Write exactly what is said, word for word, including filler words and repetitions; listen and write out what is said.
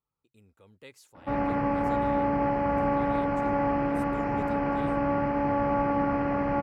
Income tax file करिना जाल्यार अधिकाऱ्यांचेर बोस दंड थापतले?